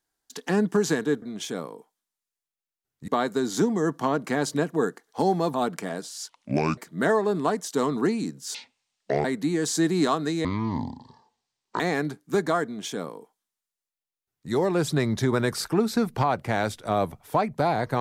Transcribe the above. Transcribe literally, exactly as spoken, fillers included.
and presented in show by the Zoomer Podcast Network, home of podcasts like Marilyn Lightstone Reads, Idea City on the Air, and The Garden Show. You're listening to an exclusive podcast of Fight Back on